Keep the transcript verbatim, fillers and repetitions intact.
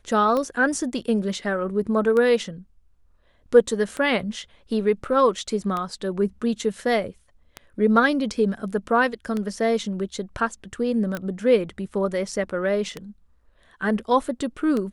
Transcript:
Charles answered the English herald with moderation, but to the French he reproached his master with breach of faith, reminded him of the private conversation which had passed between them at Madrid before their separation, and offered to prove